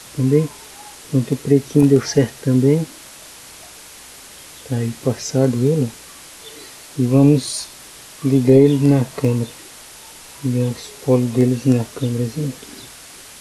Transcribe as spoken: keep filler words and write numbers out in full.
Também pronto, o pretinho deu certo também. Tá aí passado ele. E vamos ligar ele na câmera. Ligar os polos deles na câmera.